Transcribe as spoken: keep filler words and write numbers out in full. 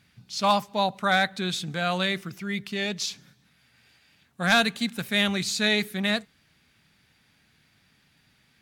softball practice and ballet for three kids, or how to keep the family safe in it.